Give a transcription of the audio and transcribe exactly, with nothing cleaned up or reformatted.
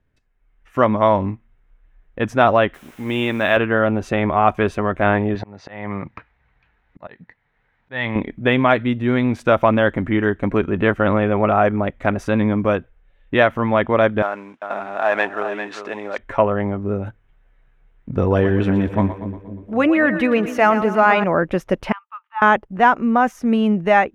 from home. It's not like me and the editor in the same office and we're kind of using the same like thing. They might be doing stuff on their computer completely differently than what I'm like kind of sending them. But yeah, from like what I've done, uh, I haven't really used any like coloring of the the layers or anything. When you're doing sound design or just a temp of that, that must mean that